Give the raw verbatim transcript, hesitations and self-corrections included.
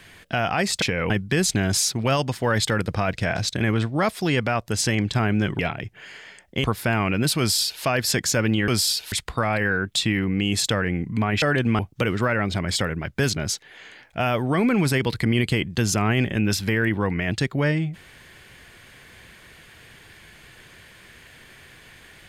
Uh, I started my business well before I started the podcast, and it was roughly about the same time that I profound. And this was five, six, seven years was prior to me starting my started my, but it was right around the time I started my business. Uh, Roman was able to communicate design in this very romantic way.